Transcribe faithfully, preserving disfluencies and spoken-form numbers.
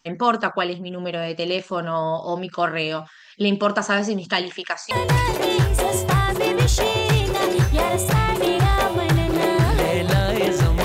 le importa cuál es mi número de teléfono o mi correo, le importa saber si mis calificaciones.